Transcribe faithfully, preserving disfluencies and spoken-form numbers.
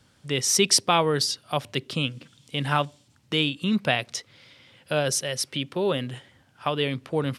the six powers of the king and how they impact us as people and how they're important